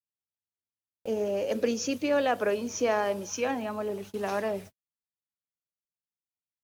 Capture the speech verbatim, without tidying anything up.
Eh, en principio, la provincia de Misiones, digamos, los legisladores